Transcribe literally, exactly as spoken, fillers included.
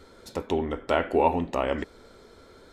sitä tunnetta ja kuohuntaa ja